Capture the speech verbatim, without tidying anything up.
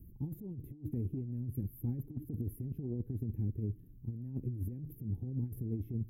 Also on Tuesday, he announced that five groups of essential workers in Taipei are now exempt from home isolation